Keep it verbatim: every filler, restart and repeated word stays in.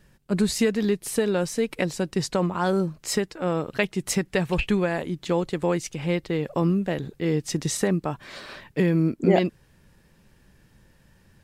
Og du siger det lidt selv også, ikke? Altså, det står meget tæt og rigtig tæt der, hvor du er i Georgia, hvor I skal have et øh, omvalg øh, til december. Øhm, ja. Men